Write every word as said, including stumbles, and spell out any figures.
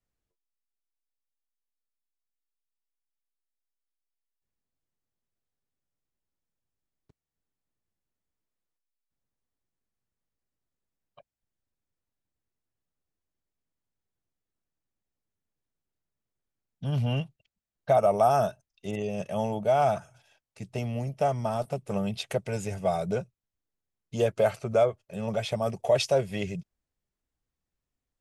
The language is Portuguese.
Uhum. Cara, lá é, é um lugar que tem muita mata atlântica preservada e é perto da, é um lugar chamado Costa Verde.